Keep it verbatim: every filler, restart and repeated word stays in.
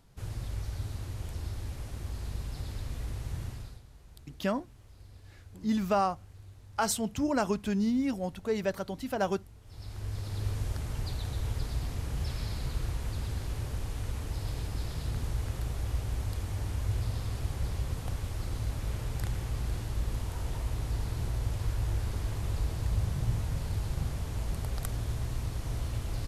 Qu'un, il va à son tour la retenir, ou en tout cas il va être attentif à la retenir.